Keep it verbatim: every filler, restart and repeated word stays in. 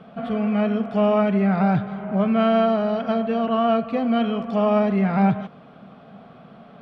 ما القارعة وما أدراك ما القارعة